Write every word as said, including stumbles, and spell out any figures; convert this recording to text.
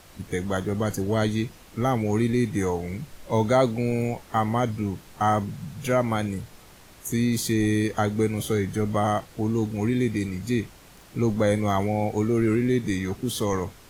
ìtẹ̀gbàjọba ti wáyé láwọn orílẹ̀-èdè ọ̀hún. Ọ̀gágun Ahmadu Abdramani tí í ṣe agbẹnusọ ìjọba ológun orílẹ̀-èdè Niger ló gba ẹnu àwọn olórí orílẹ̀-èdè yòókù sọ̀rọ̀